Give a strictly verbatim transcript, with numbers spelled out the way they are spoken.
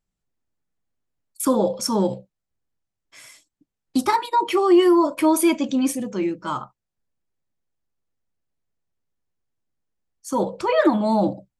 そう、そう。痛みの共有を強制的にするというか、そう。というのも、